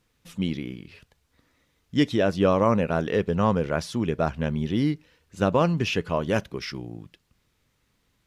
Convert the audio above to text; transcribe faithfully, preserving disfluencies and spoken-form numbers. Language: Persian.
میریخت. یکی از یاران قلعه به نام رسول بهنمیری زبان به شکایت گشود.